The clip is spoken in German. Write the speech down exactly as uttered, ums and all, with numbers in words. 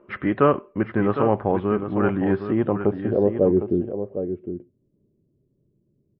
Später, mitten in der Sommerpause, wurde L E S C dann plötzlich aber freigestellt.